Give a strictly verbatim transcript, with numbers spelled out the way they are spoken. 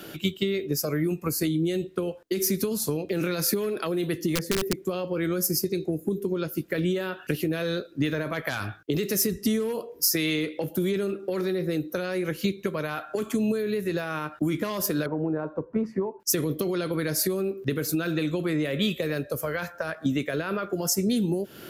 Iquique desarrolló un procedimiento exitoso en relación a una investigación efectuada por el O S siete en conjunto con la Fiscalía Regional de Tarapacá. En este sentido, se obtuvieron órdenes de entrada y registro para ocho inmuebles de la, ubicados en la comuna de Alto Hospicio. Se contó con la cooperación de personal del G O P E de Arica, de Antofagasta y de Calama, como asimismo